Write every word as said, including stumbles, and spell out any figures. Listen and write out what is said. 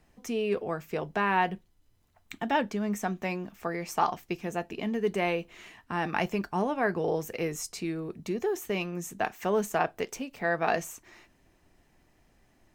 guilty or feel bad about doing something for yourself, because at the end of the day, um, I think all of our goals is to do those things that fill us up, that take care of us,